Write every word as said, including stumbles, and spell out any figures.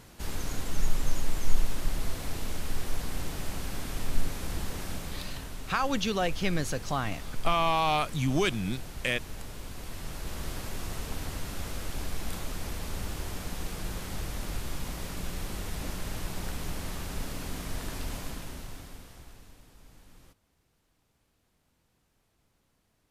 How would you like him as a client? Uh, you wouldn't. At